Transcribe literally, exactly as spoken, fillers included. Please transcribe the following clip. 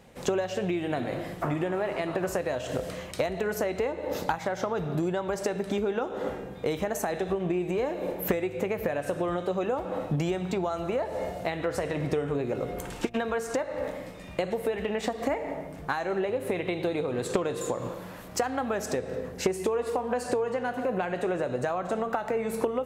চলে আসলো ডিউডেনামে, ডিউডেনামের এন্টেরোসাইটে আসলো। এন্টেরোসাইটে আসার সময় দুই নম্বর স্টেপে কি হইলো, এইখানে সাইটোক্রোম বি দিয়ে ফেরিক থেকে ফেরাসে পরিণত হইলো, ডিএমটি ওয়ান দিয়ে এন্টেরোসাইটের ভিতরে ঢুকে গেল। তিন নম্বর স্টেপ, অ্যাপোফেরিটিনের সাথে আয়রন লেগে ফেরিটিন তৈরি হলো, স্টোরেজ ফর্ম। চার নম্বর স্টেপ, সেই স্টোরেজ ফর্মটা স্টোরেজে না থেকে ব্লাডে চলে যাবে, যাওয়ার জন্য কাকে ইউজ করলো,